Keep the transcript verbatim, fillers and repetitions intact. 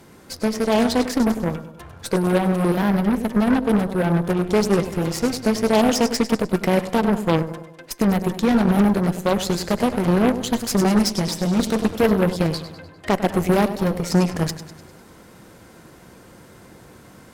Στα τέσσερα έως έξι μποφόρ. Στο ουράνιο είναι ανεμίθευμένο από νοτιοανατολικές διευθύνσεις τέσσερα έως έξι και τοπικά επτά μποφόρ. Στην Αττική αναμένονται νεφώσεις κατά περιόδους αυξημένες και ασθενείς τοπικές βροχές κατά τη διάρκεια της νύχτας.